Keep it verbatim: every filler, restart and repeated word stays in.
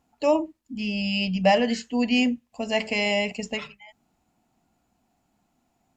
Tu, di, di bello, di studi, cos'è che, che stai finendo?